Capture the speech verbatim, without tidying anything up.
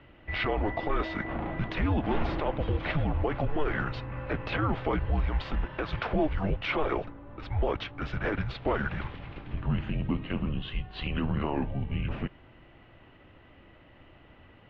Genre classic, the tale of unstoppable killer Michael Myers had terrified Williamson as a twelve-year-old child as much as it had inspired him. The great thing about Kevin is he'd seen every horror movie.